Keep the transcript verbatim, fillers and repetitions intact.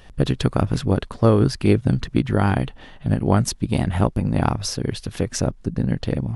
Petter took off his wet clothes, gave them to be dried, and at once began helping the officers to fix up the dinner table.